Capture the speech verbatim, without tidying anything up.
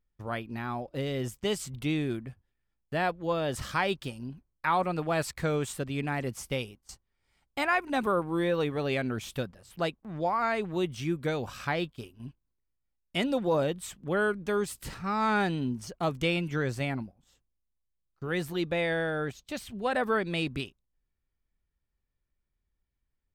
right now is this dude that was hiking out on the west coast of the United States. And I've never really, really understood this. Like, why would you go hiking in the woods where there's tons of dangerous animals? Grizzly bears, just whatever it may be.